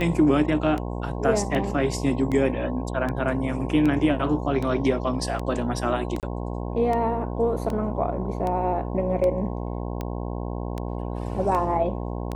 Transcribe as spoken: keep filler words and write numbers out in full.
Thank you banget ya Kak atas yeah. advice-nya juga dan saran-sarannya. Mungkin nanti aku calling lagi ya kalau misalnya aku ada masalah gitu. Iya, aku seneng kok bisa dengerin. Bye-bye.